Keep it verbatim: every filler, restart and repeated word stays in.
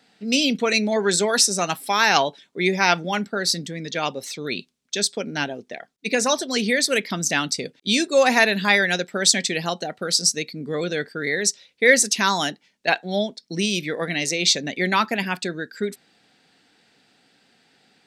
mean putting more resources on a file where you have one person doing the job of three. Just putting that out there. Because ultimately, here's what it comes down to. You go ahead and hire another person or two to help that person so they can grow their careers. Here's a talent that won't leave your organization, that you're not going to have to recruit